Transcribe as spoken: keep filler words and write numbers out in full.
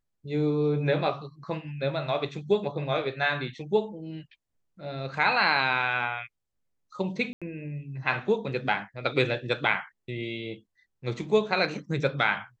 như nếu mà không nếu mà nói về Trung Quốc mà không nói về Việt Nam thì Trung Quốc ờ, khá là không thích Hàn Quốc và Nhật Bản, đặc biệt là Nhật Bản thì người Trung Quốc khá là ghét người Nhật Bản.